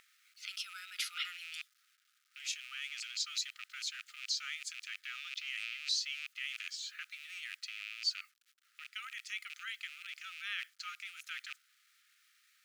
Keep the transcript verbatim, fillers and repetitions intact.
Thank you very much for having me. Lu-Shen Wang is an associate professor of food science and technology at U C Davis. Happy New Year to you also. We're going to take a break and when we come back, talking with Doctor